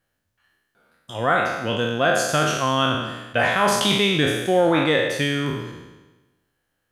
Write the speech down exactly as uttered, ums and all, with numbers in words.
All right, well then let's touch on the housekeeping before we get to